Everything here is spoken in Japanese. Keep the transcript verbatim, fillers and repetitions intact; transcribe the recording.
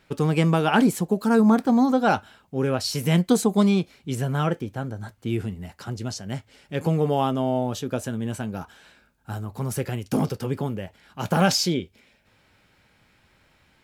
事の現場があり、そこから生まれたものだから俺は自然とそこに誘われていたんだなっていうふうにね感じましたね。え今後もあの就活生の皆さんがあのこの世界にドーンと飛び込んで新しい